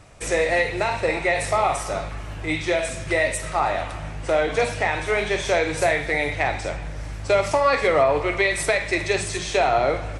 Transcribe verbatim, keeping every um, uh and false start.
So, uh, nothing gets faster, he just gets higher. So just canter and just show the same thing in canter. So a five-year-old would be expected just to show